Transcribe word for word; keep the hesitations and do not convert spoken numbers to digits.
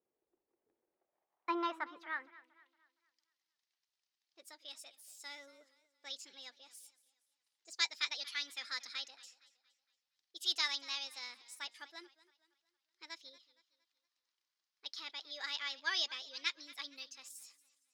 I know something's wrong. It's obvious, it's so blatantly obvious. Despite the fact that you're trying so hard to hide it. You see, darling, there is a slight problem. I love you. I care about you, I, I worry about you, and that means I notice.